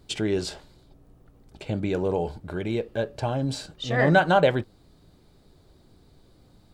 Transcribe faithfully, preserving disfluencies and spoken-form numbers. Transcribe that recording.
industry is can be a little gritty at, at times. Sure. You know, not not every